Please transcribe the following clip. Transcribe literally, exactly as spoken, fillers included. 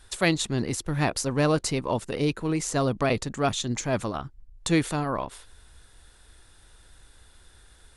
Frenchman is perhaps a relative of the equally celebrated Russian traveller Tufarov.